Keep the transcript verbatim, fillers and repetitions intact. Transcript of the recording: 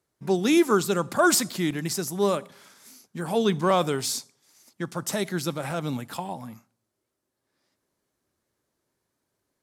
believers that are persecuted. And he says, look, you're holy brothers. You're partakers of a heavenly calling.